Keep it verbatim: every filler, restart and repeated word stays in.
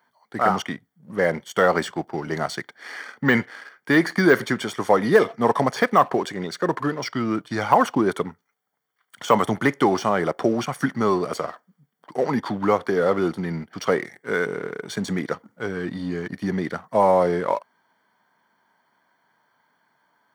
Det kan ja. måske være en større risiko på længere sigt. Men det er ikke skide effektivt til at slå folk ihjel. Når du kommer tæt nok på til gengæld, skal du begynde at skyde de her haglskud efter dem. Som er sådan nogle blikdåser eller poser fyldt med altså, ordentlige kugler. Det er ved sådan en to til tre øh, centimeter øh, i, i diameter. Og, øh, og